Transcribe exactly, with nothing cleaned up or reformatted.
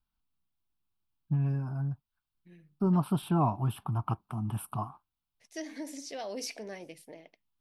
えー、普通の寿司は美味しくなかったんですか？普通の寿司は美味しくないですね。